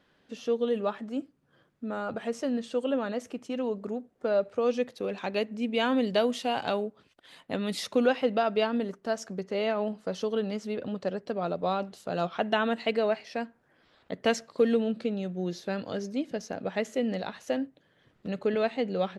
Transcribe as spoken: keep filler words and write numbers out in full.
في الشغل لوحدي. ما بحس ان الشغل مع ناس كتير وجروب بروجكت والحاجات دي بيعمل دوشة، او مش كل واحد بقى بيعمل التاسك بتاعه، فشغل الناس بيبقى مترتب على بعض، فلو حد عمل حاجة وحشة التاسك كله ممكن يبوظ، فاهم قصدي؟ فبحس ان الاحسن ان كل واحد لوحده.